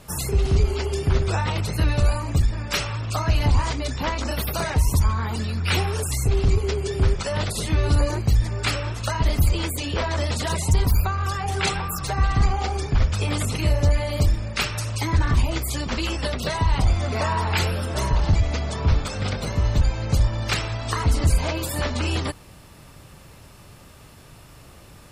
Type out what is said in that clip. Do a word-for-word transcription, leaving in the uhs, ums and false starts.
right through. Oh, you had me pegged the first time. You can't see the truth, but it's easier to justify what's bad is good. And I hate to be the bad guy. I just hate to be the